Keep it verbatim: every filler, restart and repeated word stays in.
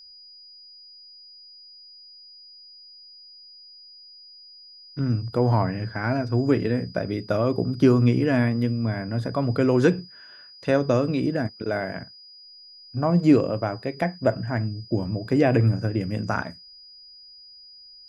Ừ, câu hỏi này khá là thú vị đấy, tại vì tớ cũng chưa nghĩ ra nhưng mà nó sẽ có một cái logic. Theo tớ nghĩ rằng là nó dựa vào cái cách vận hành của một cái gia đình ở thời điểm hiện tại.